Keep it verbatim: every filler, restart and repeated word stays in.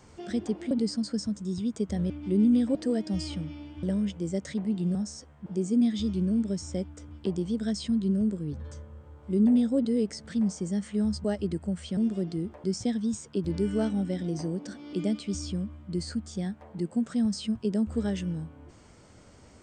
Prêtez plus deux cent soixante-dix-huit est un mais. Le numéro taux attention. L'ange des attributs du Nance, des énergies du nombre sept et des vibrations du nombre huit. Le numéro deux exprime ses influences et de confiance. Nombre deux, de service et de devoir envers les autres, et d'intuition, de soutien, de compréhension et d'encouragement.